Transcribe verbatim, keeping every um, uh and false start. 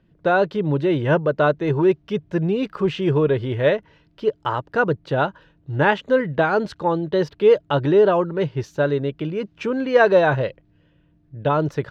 ताकि मुझे यह बताते हुए कितनी खुशी हो रही है कि आपका बच्चा नेशनल डांस कॉन्टेस्ट के अगले राउंड में हिस्सा लेने के लिए चुन लिया गया है। डांस